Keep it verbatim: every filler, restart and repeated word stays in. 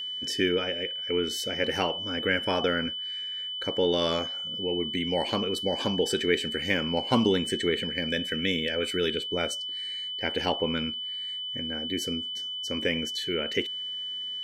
To I, I was I had to help my grandfather in a couple uh what would be more hum it was more humble situation for him, more humbling situation for him than for me. I was really just blessed to have to help him and and uh, do some some things to uh, take